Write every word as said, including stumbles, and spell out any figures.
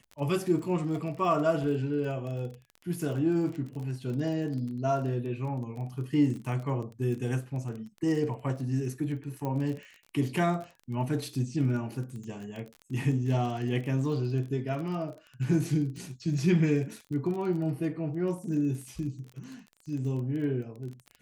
En fait, que quand je me compare, là, j'ai j'ai l'air euh, plus sérieux, plus professionnel. Là, les, les gens dans l'entreprise ils t'accordent des, des responsabilités. Parfois, ils te disent, est-ce que tu peux former quelqu'un? Mais en fait, je te dis, mais en fait, il y a, il y a, il y a, il y a quinze ans, j'étais gamin. Tu, tu dis, mais, mais comment ils m'ont fait confiance si- si- s'ils ont vu, en fait.